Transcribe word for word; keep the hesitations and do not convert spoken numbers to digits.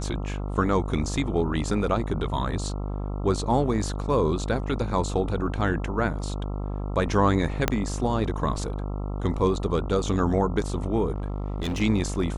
passage, for no conceivable reason that I could devise, was always closed after the household had retired to rest, by drawing a heavy slide across it, composed of a dozen or more bits of wood, ingeniously